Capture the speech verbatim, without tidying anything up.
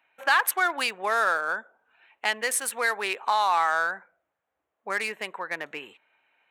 That's where we were, and this is where we are. Where do you think we're going to be?